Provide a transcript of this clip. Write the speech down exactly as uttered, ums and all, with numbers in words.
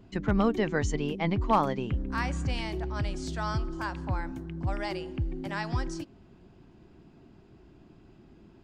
to promote diversity and equality. I stand on a strong platform already, and I want to